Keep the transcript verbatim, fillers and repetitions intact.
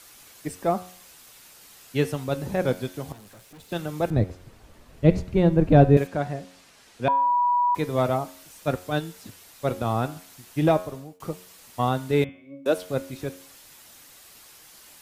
किसका? ये संबंध है रजत चौहान का। क्वेश्चन नंबर नेक्स्ट नेक्स्ट के अंदर क्या दे रखा है? के द्वारा सरपंच, प्रधान, जिला प्रमुख मानदेय दस प्रतिशत